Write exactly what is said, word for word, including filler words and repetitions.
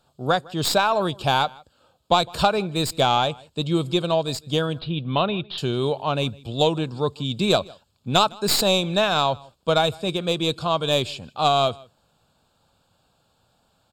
wreck your salary cap by cutting this guy that you have given all this guaranteed money to on a bloated rookie deal. Not the same now, but I think it may be a combination of